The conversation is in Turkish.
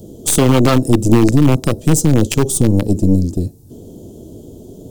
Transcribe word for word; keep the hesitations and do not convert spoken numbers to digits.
sonradan edinildiğim, hatta piyasalara çok sonra edinildi.